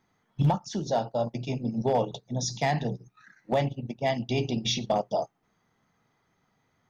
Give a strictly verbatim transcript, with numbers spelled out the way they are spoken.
Matsuzaka became involved in a scandal when he began dating Shibata.